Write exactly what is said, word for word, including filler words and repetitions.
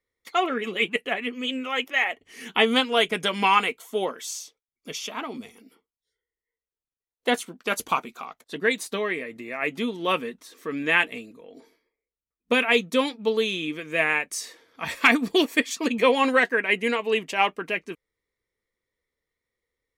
Color related. I didn't mean like that. I meant like a demonic force. The Shadow Man. That's that's poppycock. It's a great story idea. I do love it from that angle. But I don't believe that... I, I will officially go on record. I do not believe Child Protective...